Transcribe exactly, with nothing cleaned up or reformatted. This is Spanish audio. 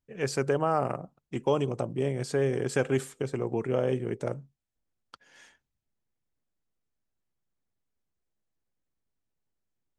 ese tema icónico también, ese, ese riff que se le ocurrió a ellos y tal.